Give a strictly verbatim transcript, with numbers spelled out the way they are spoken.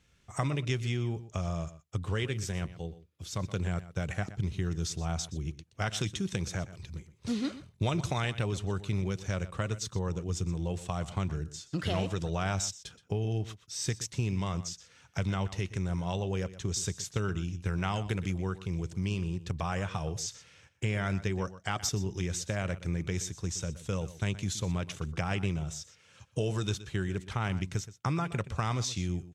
I'm going to give you uh, a great example of something that, that happened here this last week. Actually, two things happened to me. Mm-hmm. One client I was working with had a credit score that was in the low five hundreds. Okay. And over the last, oh, sixteen months, I've now taken them all the way up to a six thirty. They're now going to be working with Mimi to buy a house. And they were absolutely ecstatic. And they basically said, Phil, thank you so much for guiding us over this period of time, because I'm not going to promise you